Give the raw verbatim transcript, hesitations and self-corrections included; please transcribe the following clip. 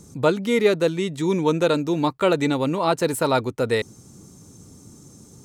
ಬಲ್ಗೇರಿಯಾದಲ್ಲಿ June ಒಂದರಂದು ಮಕ್ಕಳ ದಿನವನ್ನು ಆಚರಿಸಲಾಗುತ್ತದೆ.